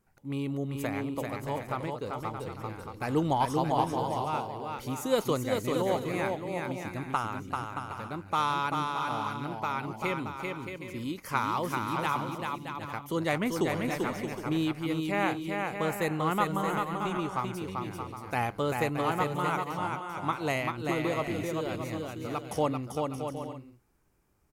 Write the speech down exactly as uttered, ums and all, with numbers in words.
มีมุมแสงตกกระทบทำให้เกิดความสวยงามแต่ลุงหมอเขาบอกว่าผีเสื้อส่วนใหญ่ในโลกเนี่ยมีสีน้ำตาลแต่น้ำตาลอ่อนน้ำตาลเข้มสีขาวสีดำนะครับส่วนใหญ่ไม่สวยมีเพียงแค่เปอร์เซ็นต์น้อยมากๆที่มีความสวยแต่เปอร์เซ็นต์น้อยมากๆของมะแรงที่เรียกว่าผีเสื้อเนี่ยสำหรับคนคน